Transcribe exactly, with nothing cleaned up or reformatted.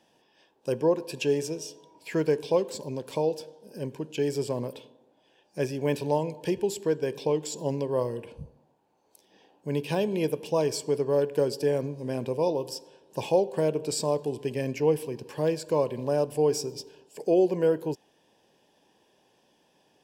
They brought it to Jesus, threw their cloaks on the colt, and put Jesus on it. As he went along, people spread their cloaks on the road. When he came near the place where the road goes down the Mount of Olives, the whole crowd of disciples began joyfully to praise God in loud voices for all the miracles